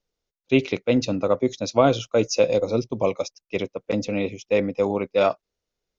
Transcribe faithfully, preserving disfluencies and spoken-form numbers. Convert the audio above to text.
Riiklik pension tagab üksnes vaesuskaitse ega sõltu palgast, kirjutab pensionisüsteemide uurija